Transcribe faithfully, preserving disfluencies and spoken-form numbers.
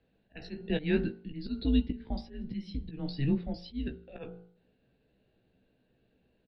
À cette période, les autorités françaises décident de lancer l'offensive à